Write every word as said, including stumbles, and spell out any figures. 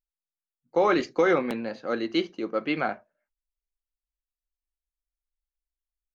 Koolist koju minnes oli tihti juba pime.